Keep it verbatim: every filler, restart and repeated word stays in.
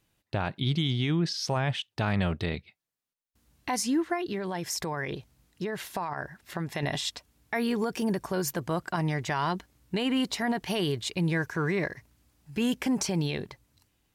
dot e d u slash dinodig. As you write your life story, you're far from finished. Are you looking to close the book on your job? Maybe turn a page in your career? Be continued.